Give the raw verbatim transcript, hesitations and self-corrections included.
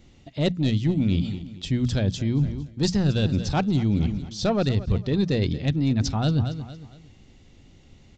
attende juni to tusind og treogtyve. Hvis det havde været den trettende juni, så var det på denne dag i atten enogtredive.